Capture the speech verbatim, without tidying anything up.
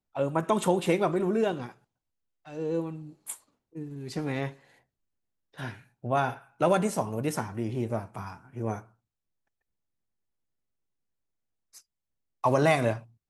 เออมันต้องโชงเช้งแบบไม่รู้เรื่องอ่ะเออมันเออใช่ไหมใช่ผมว่าแล้ววันที่สองหรือวันที่สามดีพี่ตลาดปลาพี่ว่าเอาวันแรกเลย